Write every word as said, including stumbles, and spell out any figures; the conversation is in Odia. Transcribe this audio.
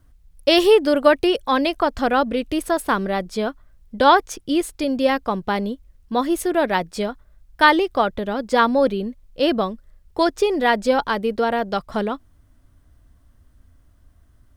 ଏହି ଦୁର୍ଗଟି ଅନେକ ଥର ବ୍ରିଟିଶ ସାମ୍ରାଜ୍ୟ, Dutch East India company, Mysore ରାଜ୍ୟ, କାଲିକଟ୍‌ର ଜାମୋରିନ୍ ଏବଂ କୋଚିନ୍ ରାଜ୍ୟ ଆଦି ଦ୍ୱାରା ଦଖଲ